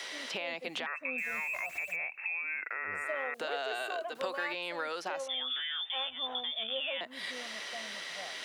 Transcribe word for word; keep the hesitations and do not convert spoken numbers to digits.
Tannic and Jack. So the the poker game Rose has. At home, and we'll have you doing the same as well.